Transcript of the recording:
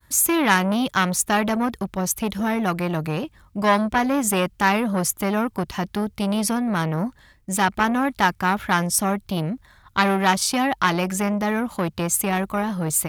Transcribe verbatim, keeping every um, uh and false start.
পিছে ৰাণী আমষ্টাৰডামত উপস্থিত হোৱাৰ লগে লগে গম পালে যে তাইৰ হোষ্টেলৰ কোঠাটো তিনিজন মানুহ জাপানৰ টাকা ফ্ৰান্সৰ টিম আৰু ৰাছিয়াৰ আলেকজেণ্ডাৰৰ সৈতে শ্বেয়াৰ কৰা হৈছে।